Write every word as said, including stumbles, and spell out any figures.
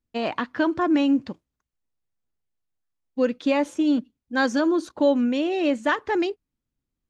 é acampamento, porque assim, nós vamos comer exatamente.